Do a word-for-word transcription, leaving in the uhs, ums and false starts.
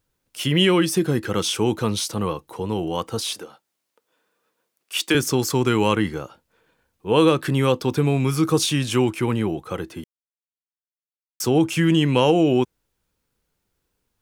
君を異世界から召喚したのはこの私だ。来て早々で悪いが、我が国はとても難しい状況に置かれている。早急に魔王を